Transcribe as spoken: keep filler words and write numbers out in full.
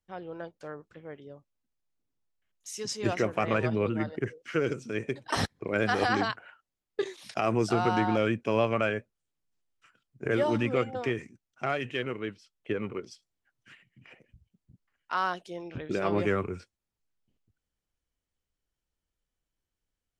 ¿Algún actor preferido? Sí o sí va a ser capaz Ryan Ryan Gosling. Gosling. Sí, Ryan Gosling. Amo su Ah, película y todo para él. El Dios único mío. que... Ay, Keanu Reeves. Keanu Reeves. Ah, Keanu Le Reeves, amo a obvio. Keanu Reeves.